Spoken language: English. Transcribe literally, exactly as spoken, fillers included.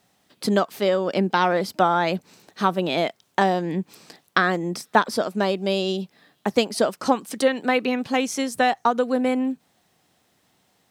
to not feel embarrassed by having it. Um, and that sort of made me, I think, sort of confident maybe in places that other women